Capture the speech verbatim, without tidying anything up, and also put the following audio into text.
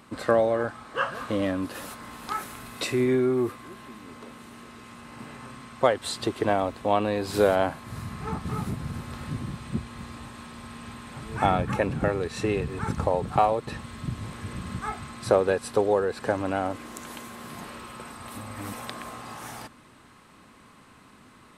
controller and two pipes sticking out. One is uh, I can hardly see it, it's called out, so that's the water is coming out.